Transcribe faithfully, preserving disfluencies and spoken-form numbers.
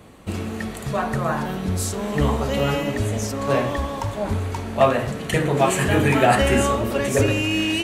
quattro anni. No, quattro anni. tre. Vabbè, il tempo passa più per i gatti, insomma, praticamente.